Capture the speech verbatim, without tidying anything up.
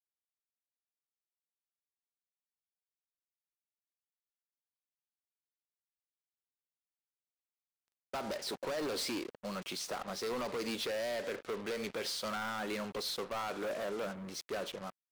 Vabbè, su quello sì, uno ci sta, ma se uno poi dice eh, per problemi personali non posso farlo, eh, allora mi dispiace, ma